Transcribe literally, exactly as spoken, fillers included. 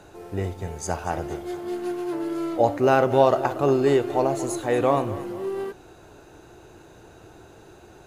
lekin zahardek. Otlar bor aqlli qolasiz hayron.